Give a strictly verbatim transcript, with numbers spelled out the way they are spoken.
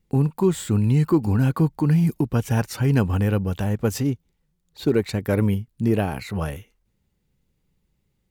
उनको सुन्निएको घुँडाको कुनै उपचार छैन भनेर बताएपछि सुरक्षाकर्मी निराश भए।